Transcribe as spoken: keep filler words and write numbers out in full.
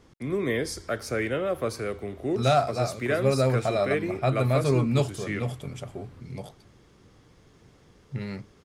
Només accedint a la fase de concurs els aspirants que superi la fase d'oposició. نخته مش أخوه نخته